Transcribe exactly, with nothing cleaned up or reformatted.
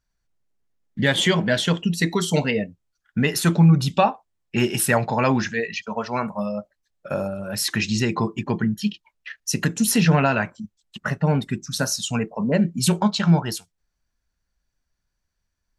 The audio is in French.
Bien sûr, bien sûr, toutes ces causes sont réelles. Mais ce qu'on nous dit pas, et, et c'est encore là où je vais, je vais rejoindre euh, euh, ce que je disais éco, éco-politique, c'est que tous ces gens-là là, qui, qui prétendent que tout ça, ce sont les problèmes, ils ont entièrement raison.